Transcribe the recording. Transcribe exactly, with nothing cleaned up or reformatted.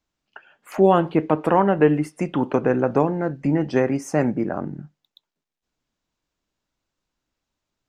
Fu anche patrona dell'Istituto della Donna di Negeri Sembilan.